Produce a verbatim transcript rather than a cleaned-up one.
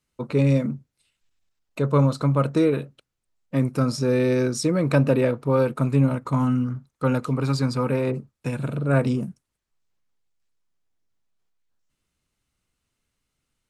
o que, que podemos compartir. Entonces, sí, me encantaría poder continuar con, con la conversación sobre Terraria.